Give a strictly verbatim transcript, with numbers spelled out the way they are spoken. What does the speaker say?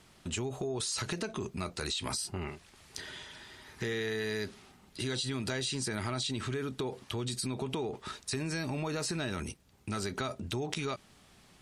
情報を避けたくなったりします。うん、えー、東日本大震災の話に触れると当日のことを全然思い出せないのになぜか動機が